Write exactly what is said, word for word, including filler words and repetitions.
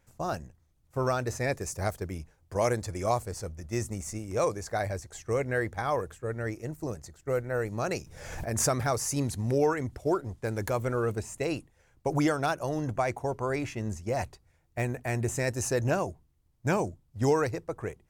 fun for Ron DeSantis to have to be brought into the office of the Disney C E O. This guy has extraordinary power, extraordinary influence, extraordinary money, and somehow seems more important than the governor of a state. But we are not owned by corporations yet. And, and DeSantis said, no, no, you're a hypocrite.